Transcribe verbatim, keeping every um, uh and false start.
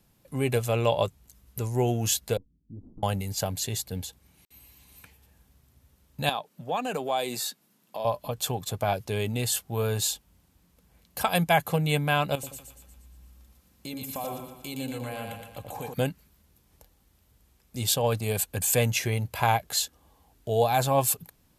rid of a lot of the rules that you find in some systems. Now, one of the ways I, I talked about doing this was cutting back on the amount of info in and around equipment. This idea of adventuring packs, or as I've